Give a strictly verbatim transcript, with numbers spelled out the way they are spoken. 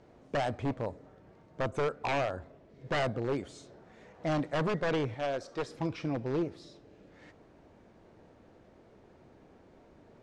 bad people, but there are bad beliefs. And everybody has dysfunctional beliefs.